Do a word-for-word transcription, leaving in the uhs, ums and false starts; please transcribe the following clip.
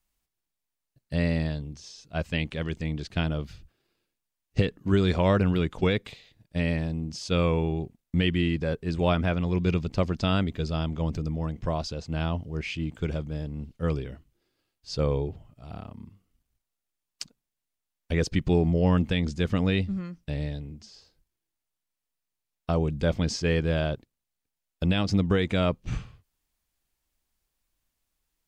And I think everything just kind of hit really hard and really quick. And so maybe that is why I'm having a little bit of a tougher time, because I'm going through the mourning process now, where she could have been earlier. So um, I guess people mourn things differently. Mm-hmm. And I would definitely say that announcing the breakup